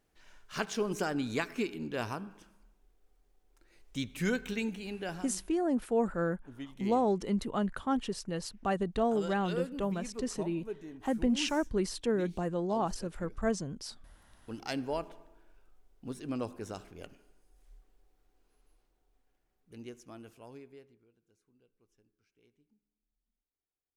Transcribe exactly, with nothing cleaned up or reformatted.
Hat schon seine Jacke in der Hand, die Türklinke in der Hand. His feeling for her, lulled into unconsciousness by the dull round of domesticity, had been sharply stirred by the loss of her presence. Und ein Wort muss immer noch gesagt werden. Wenn jetzt meine Frau hier wäre, die würde das hundert Prozent bestätigen.